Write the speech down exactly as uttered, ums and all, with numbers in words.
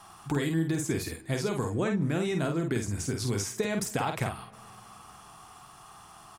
Brainerd Decision has over one million other businesses with Stamps dot com.